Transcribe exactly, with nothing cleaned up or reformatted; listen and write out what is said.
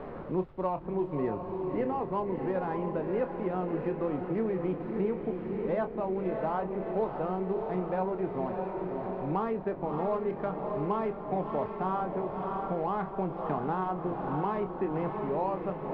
nos próximos meses. E nós vamos ver ainda nesse ano de dois mil e vinte e cinco essa unidade rodando em Belo Horizonte. Mais econômica, mais confortável, com ar-condicionado, mais silenciosa.